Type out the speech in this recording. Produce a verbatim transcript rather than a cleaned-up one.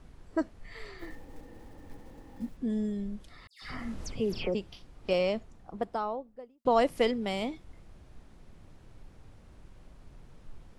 हम्म, ठीक है। ठीक है, बताओ, गली बॉय फिल्म में